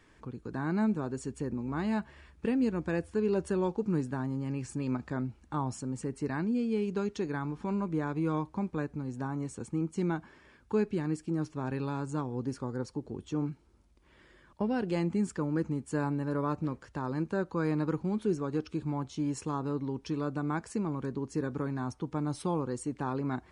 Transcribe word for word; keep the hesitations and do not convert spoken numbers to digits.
Koliko dana, dvadeset sedmog maja, premijerno predstavila celokupno izdanje njenih snimaka, a osam mjeseci ranije je i Deutsche Grammophon objavio kompletno izdanje sa snimcima koje je pijanistkinja ostvarila za ovu diskografsku kuću. Ova argentinska umetnica neverovatnog talenta, koja je na vrhuncu izvođačkih moći i slave odlučila da maksimalno reducira broj nastupa na solo recitalima